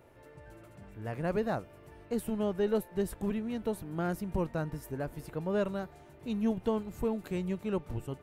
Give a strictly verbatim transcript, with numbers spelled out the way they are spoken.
La gravedad es uno de los descubrimientos más importantes de la física moderna y Newton fue un genio que lo puso